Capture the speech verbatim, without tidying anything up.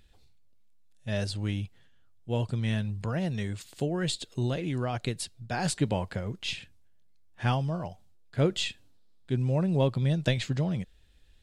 as we welcome in brand new Forest Lady Rockets basketball coach, Hal Murrell. Coach, good morning. Welcome in. Thanks for joining us.